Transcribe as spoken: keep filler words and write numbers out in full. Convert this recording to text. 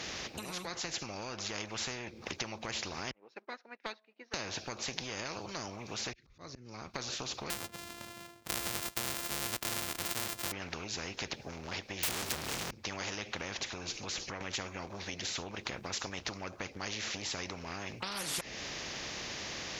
uns quatrocentos mods, e aí você tem uma questline, você basicamente faz o que quiser, você pode seguir ela ou não, e você fica fazendo lá, faz as suas coisas. dois aí, que é tipo um R P G também. Tem o Herlecraft, que você provavelmente já viu algum vídeo sobre, que é basicamente o modpack mais difícil aí do Mine. Ah, já...